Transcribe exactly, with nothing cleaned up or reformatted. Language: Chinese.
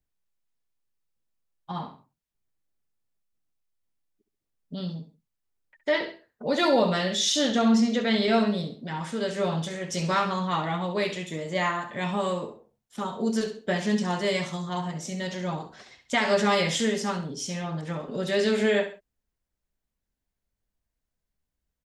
哦，嗯。但我觉得我们市中心这边也有你描述的这种，就是景观很好，然后位置绝佳，然后房屋子本身条件也很好，很新的这种，价格上也是像你形容的这种，我觉得就是